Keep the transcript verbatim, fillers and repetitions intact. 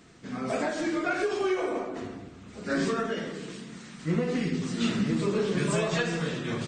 私に私を思うよ。私はね、не могли.